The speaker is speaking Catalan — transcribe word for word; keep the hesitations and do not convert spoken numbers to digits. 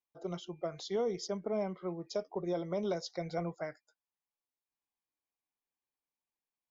una subvenció i sempre hem rebutjat cordialment les que ens han ofert.